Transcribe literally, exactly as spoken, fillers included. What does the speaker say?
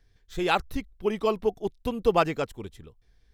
সেই আর্থিক পরিকল্পক অত্যন্ত বাজে কাজ করেছিল।